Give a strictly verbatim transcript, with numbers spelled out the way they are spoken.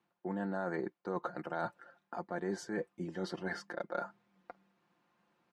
Una nave Tok'ra aparece y los rescata.